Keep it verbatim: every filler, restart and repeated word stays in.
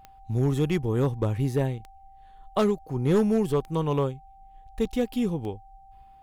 মোৰ যদি বয়স বাঢ়ি যায় আৰু কোনেও মোৰ যত্ন নলয় তেতিয়া কি হ'ব?